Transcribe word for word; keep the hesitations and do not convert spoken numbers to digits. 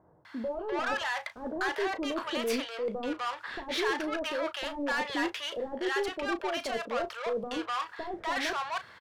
বড়লাট আধারকে খুলেছিলেন এবং সাধু দেহকে তার লাঠি, রাজকীয় পরিচয়পত্র এবং তার